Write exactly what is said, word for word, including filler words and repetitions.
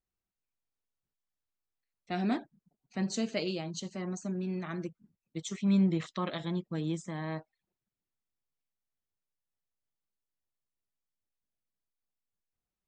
فاهمه؟ فانت شايفه ايه يعني؟ شايفه مثلا مين عندك؟ بتشوفي مين بيختار اغاني كويسه؟